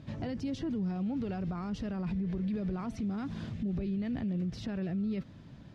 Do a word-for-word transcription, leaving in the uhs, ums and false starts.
التي يشهدها منذ الأربع عشر لحب بورقيبة بالعاصمة، مبينا أن الانتشار الأمني